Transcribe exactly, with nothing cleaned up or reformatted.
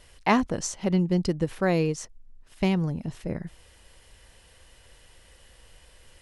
Athos had invented the phrase family affair.